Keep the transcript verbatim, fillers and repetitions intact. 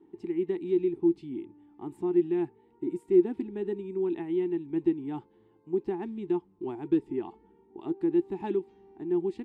العدائية للحوثيين أنصار الله لاستهداف المدنيين والأعيان المدنية متعمدة وعبثية. وأكد التحالف أنه